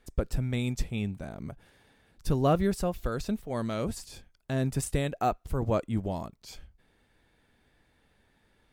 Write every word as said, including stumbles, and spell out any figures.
but to maintain them, to love yourself first and foremost, and to stand up for what you want.